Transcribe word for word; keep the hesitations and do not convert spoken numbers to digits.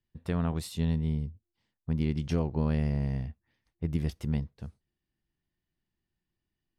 è una questione di, come dire, di gioco e, e divertimento.